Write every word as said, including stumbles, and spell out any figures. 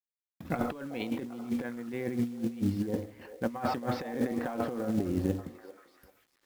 Attualmente milita nell'Eredivisie, la massima serie del calcio olandese.